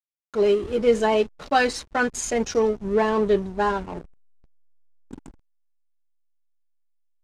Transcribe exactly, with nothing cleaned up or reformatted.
It is a close front central rounded vowel.